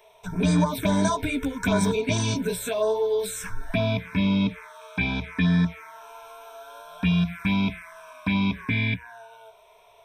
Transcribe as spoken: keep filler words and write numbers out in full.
We won't spare no people cause we need the souls.